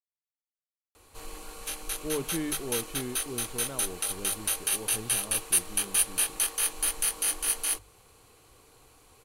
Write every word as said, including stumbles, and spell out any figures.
我去我去问说，那我可不可以去学？我很想要学这件事情。